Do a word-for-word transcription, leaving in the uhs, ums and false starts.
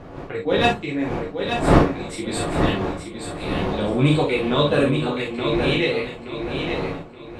Precuelas tienen precuelas, principios y final, principios y final. Lo único que no termino que no mire